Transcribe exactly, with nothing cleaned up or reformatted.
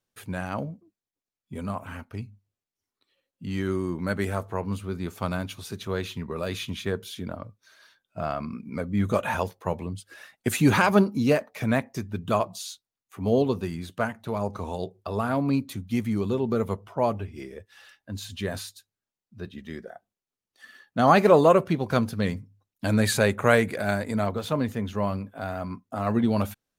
now you're not happy. You maybe have problems with your financial situation, your relationships, you know, um, maybe you've got health problems. If you haven't yet connected the dots from all of these back to alcohol, allow me to give you a little bit of a prod here and suggest that you do that. Now, I get a lot of people come to me and they say, Craig, uh, you know, I've got so many things wrong. Um, and I really want to